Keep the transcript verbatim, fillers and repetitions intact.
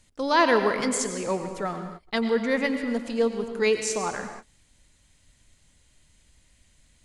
The latter were instantly overthrown, and were driven from the field with great slaughter.